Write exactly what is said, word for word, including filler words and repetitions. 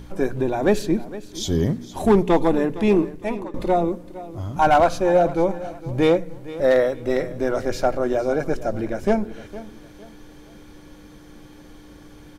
de la BESIF, sí, junto con el pin encontrado, ajá, a la base de datos de, eh, de, de los desarrolladores de esta aplicación.